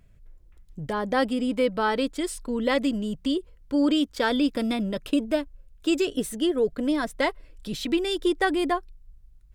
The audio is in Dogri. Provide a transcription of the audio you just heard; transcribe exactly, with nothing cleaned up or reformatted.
दादागिरी दे बारे च स्कूलै दी नीति पूरी चाल्ली कन्नै नखिद्ध ऐ की जे इसगी रोकने आस्तै किश बी नेईं कीता गेदा।